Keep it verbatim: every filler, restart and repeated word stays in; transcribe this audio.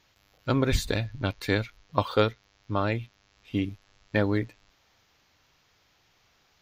Ym mryste, natur, ochr, Mai, Hi, newid.